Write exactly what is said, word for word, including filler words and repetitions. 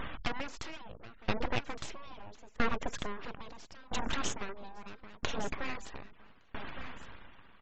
The mystery behind the withered flames inside the school had made a strange impression on me whenever I came across her.